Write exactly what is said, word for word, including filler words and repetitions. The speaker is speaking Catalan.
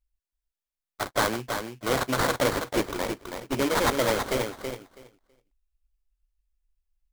Per tant, no és massa predictible i no mateix la del C.